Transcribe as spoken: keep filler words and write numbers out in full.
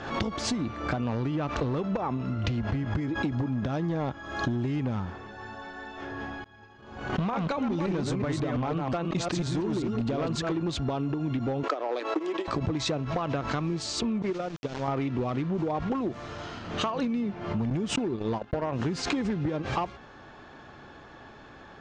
otopsi karena lihat lebam di bibir ibundanya Lina. Makam Lina Zubaidah, mantan istri Zuli, di Jalan Sekelimus, Bandung, dibongkar oleh penyidik kepolisian pada Kamis sembilan Januari dua ribu dua puluh. Hal ini menyusul laporan Rizky Febian